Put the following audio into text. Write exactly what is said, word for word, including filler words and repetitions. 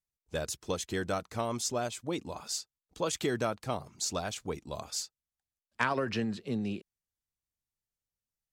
That's plushcare.com slash weight loss. plushcare.com slash weight loss. Allergens in the